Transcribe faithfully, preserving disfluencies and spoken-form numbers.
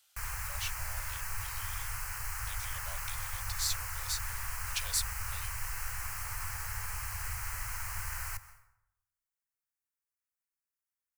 professional and really thinking about getting into service, which has some really